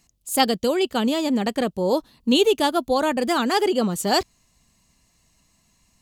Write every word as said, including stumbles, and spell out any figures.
சக தோழிக்கு அநியாயம் நடக்கறப்போ, நீதிக்காக போராடுறது அநாகரிகமா சார்?